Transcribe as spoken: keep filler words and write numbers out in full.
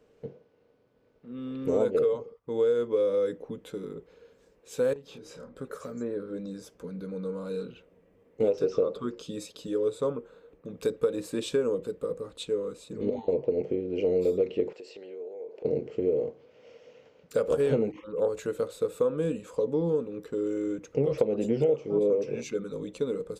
Hmm, Non, mais d'accord. Ouais, bah écoute, euh, c'est vrai que c'est un peu cramé euh, Venise pour une demande en mariage. ouais, c'est Peut-être un ça. truc qui, qui y ressemble. Bon, peut-être pas les Seychelles, on va peut-être pas partir euh, si loin. Non, pas non plus. Déjà, un là-bas qui a coûté six mille euros, pas non plus. euh, On va Après, pas euh, non plus. alors, tu vas faire ça fin mai, il fera beau, hein, donc euh, tu peux Ouais, partir format aussi début juin, tu euh, enfin, vois. tu dis, je l'amène en week-end, elle va pas